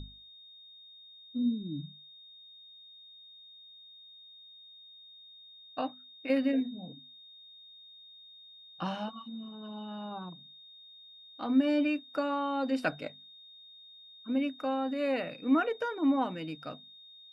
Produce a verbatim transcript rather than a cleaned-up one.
うん。あ、え、でも、ああ、アメリカでしたっけ？アメリカで、生まれたのもアメリカ。